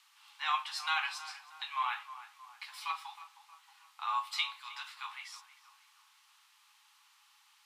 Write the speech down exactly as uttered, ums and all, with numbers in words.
Now I've just noticed in my kerfluffle of technical difficulties